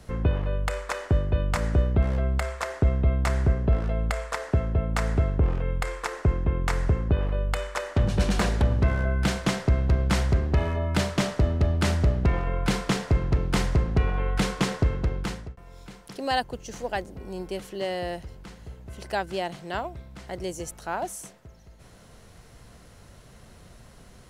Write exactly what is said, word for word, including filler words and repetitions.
كما راكم تشوفوا غادي ندير في في الكافيار هنا هاد لي زيستراس.